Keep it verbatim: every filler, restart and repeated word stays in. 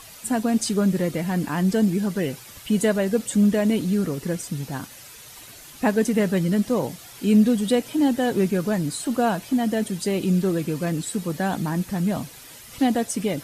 사관 직원들에 대한 안전 위협을 비자 발급 중단의 이유로 들었습니다. 바거지 대변인은 또 인도 주재 캐나다 외교관 수가 캐나다 주재 인도 외교관 수보다 많다며 캐나다 측에